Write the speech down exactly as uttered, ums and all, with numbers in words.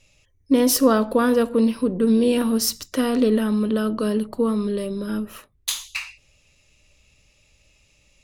Nesi wa kwanza kunihudumia hospitali la Mulago alikuwa mlemavu.